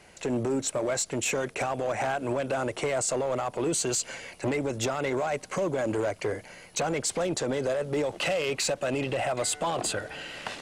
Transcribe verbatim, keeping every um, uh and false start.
Western boots, my Western shirt, cowboy hat, and went down to K S L O in Opelousas to meet with Johnny Wright, the program director. Johnny explained to me that it'd be okay, except I needed to have a sponsor.